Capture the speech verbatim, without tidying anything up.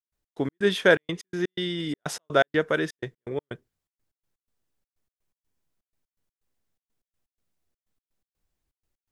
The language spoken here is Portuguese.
comidas diferentes e a saudade de aparecer em algum momento.